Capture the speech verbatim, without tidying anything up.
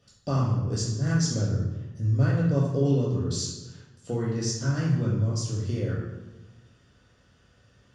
Power is man's matter, and mine above all others, for it is I who am master here.